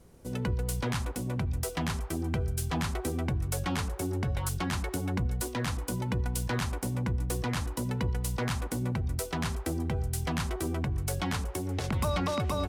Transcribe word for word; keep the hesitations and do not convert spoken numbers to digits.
Oh, oh, oh.